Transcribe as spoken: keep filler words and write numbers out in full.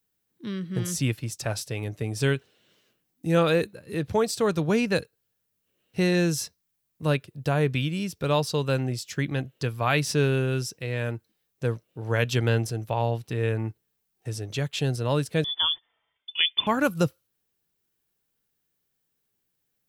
mm-hmm. and see if he's testing and things. There, you know, it it points toward the way that his like diabetes, but also then these treatment devices and the regimens involved in his injections and all these kinds of part of the